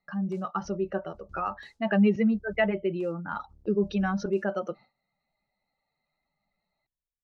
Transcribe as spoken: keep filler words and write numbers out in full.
感じの遊び方とか、なんかネズミとじゃれてるような動きの遊び方とか